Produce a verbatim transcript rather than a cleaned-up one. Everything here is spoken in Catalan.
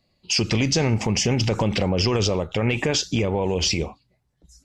S'utilitzen en funcions de contramesures electròniques i avaluació.